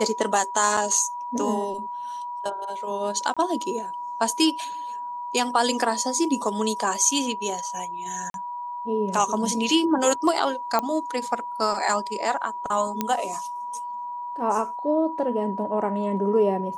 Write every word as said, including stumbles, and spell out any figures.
jadi terbatas tuh. Hmm. Terus apa lagi ya? Pasti yang paling kerasa sih di komunikasi sih biasanya. Iya. Kalau kamu sendiri, menurutmu L- kamu prefer ke L D R atau enggak ya? Kalau aku tergantung orangnya dulu ya, Miss.